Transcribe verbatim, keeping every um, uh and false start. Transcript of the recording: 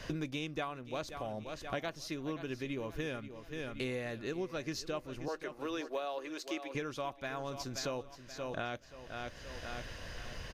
in the game down in West Palm. I got to see a little bit of video of him, and it looked like his stuff was working really well. He was keeping hitters off balance, and so uh, uh, uh,